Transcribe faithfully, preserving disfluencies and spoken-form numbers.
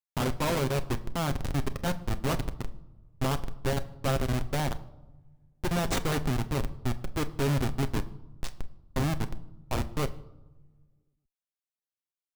I followed up with Todd to detect the what, not death riding it back. Did not strike in the book, we put in the visit. Believe it, I put.